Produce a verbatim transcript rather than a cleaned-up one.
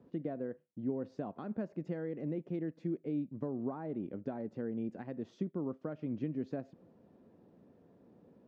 together yourself. I'm Pescatarian, and they cater to a variety of dietary needs. I had this super refreshing ginger sesame